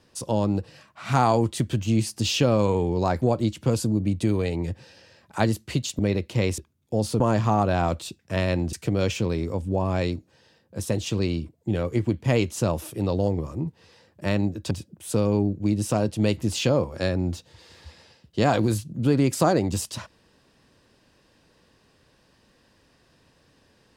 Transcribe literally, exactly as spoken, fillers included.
on how to produce the show, like what each person would be doing. I just pitched, made a case, also my heart out and commercially of why essentially, you know, it would pay itself in the long run. And to, so we decided to make this show. And yeah, it was really exciting. Just